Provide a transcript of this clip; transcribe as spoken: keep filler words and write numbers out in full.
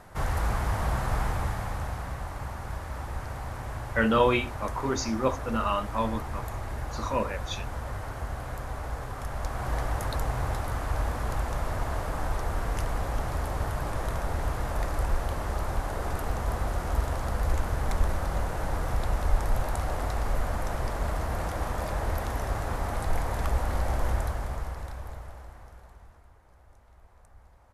Ar nóí á cuasaí ruachtaine an tábhachtach sa chomhthéacht sin.